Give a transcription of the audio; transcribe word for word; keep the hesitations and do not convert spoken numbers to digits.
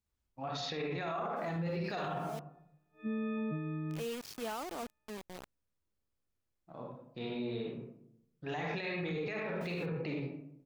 Australia और America. Asia और Australia. Okay, life line भी है क्या फिफ्टी फिफ्टी?